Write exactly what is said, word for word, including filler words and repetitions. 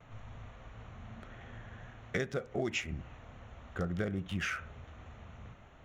Это очень, когда летишь.